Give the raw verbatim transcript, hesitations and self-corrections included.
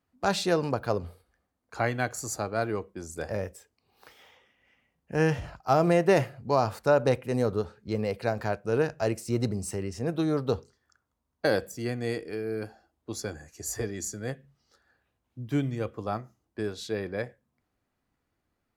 Başlayalım bakalım. Kaynaksız haber yok bizde. Evet. Ee, A M D bu hafta bekleniyordu. Yeni ekran kartları R X yedi bin serisini duyurdu. Evet, yeni e, bu seneki serisini dün yapılan bir şeyle